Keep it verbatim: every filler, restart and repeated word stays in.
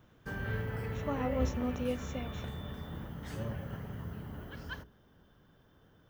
For I was not yet safe.